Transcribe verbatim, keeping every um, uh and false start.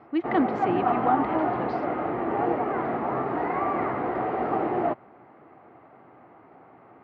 We've come to see if you won't help us.